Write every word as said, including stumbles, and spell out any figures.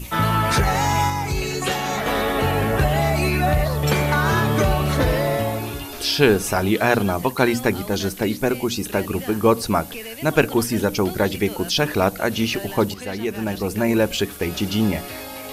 trzy. Sali Erna, wokalista, gitarzysta i perkusista grupy Godsmack. Na perkusji zaczął grać w wieku trzech lat, a dziś uchodzi za jednego z najlepszych w tej dziedzinie.